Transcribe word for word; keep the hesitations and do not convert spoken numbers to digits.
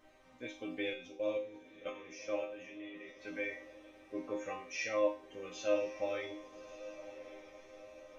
This could be as well, you know, as short as you need it to be. Could go from short to a sell point.